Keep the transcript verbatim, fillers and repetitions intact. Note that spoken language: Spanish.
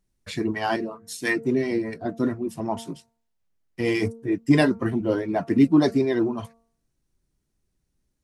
Jeremy Irons, eh, tiene actores muy famosos. Este, tiene, por ejemplo, en la película tiene algunos